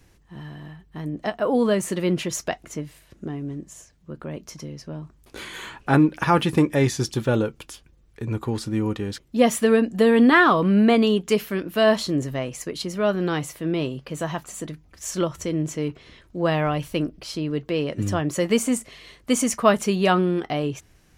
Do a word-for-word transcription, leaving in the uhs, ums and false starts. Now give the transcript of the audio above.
uh, and uh, all those sort of introspective moments were great to do as well. And how do you think Ace has developed in the course of the audios? Yes, there are there are now many different versions of Ace, which is rather nice for me because I have to sort of slot into where I think she would be at the mm. time. So this is this is quite a young Ace.